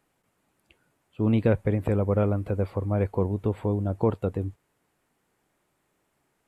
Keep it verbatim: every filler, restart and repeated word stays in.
Su única experiencia laboral antes de formar Eskorbuto fue una corta temporada en Italia.